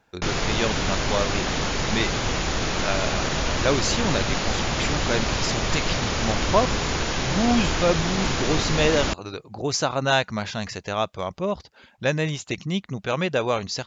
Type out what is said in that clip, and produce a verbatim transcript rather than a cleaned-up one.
de frayeur du vingt-trois avril. Mais euh, là aussi, on a des constructions quand même qui sont techniquement propres. Bouse, pas bouse, grosse merde, grosse arnaque, machin, et cetera. Peu importe. L'analyse technique nous permet d'avoir une certaine